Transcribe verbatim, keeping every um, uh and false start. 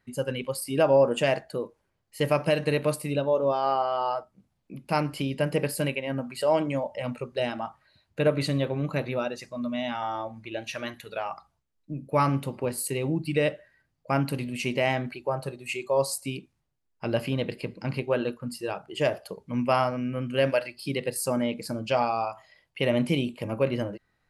utilizzata nei posti di lavoro, certo, se fa perdere posti di lavoro a tanti- tante persone che ne hanno bisogno è un problema, però bisogna comunque arrivare, secondo me, a un bilanciamento tra quanto può essere utile, quanto riduce i tempi, quanto riduce i costi alla fine, perché anche quello è considerabile. Certo, non va- non dovremmo arricchire persone che sono già pienamente ricche, ma quelli sono